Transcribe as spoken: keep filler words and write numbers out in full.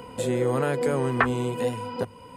Si wanna go with me,